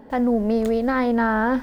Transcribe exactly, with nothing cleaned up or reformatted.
แต่หนูมีวินัยนะ